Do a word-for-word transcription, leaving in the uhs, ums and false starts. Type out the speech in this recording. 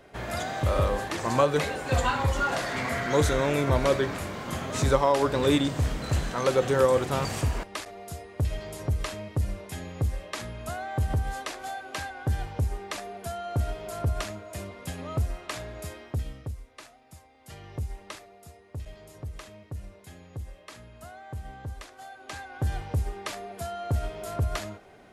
Uh, my mother, most and only my mother. She's a hard-working lady. I look up to her all the time.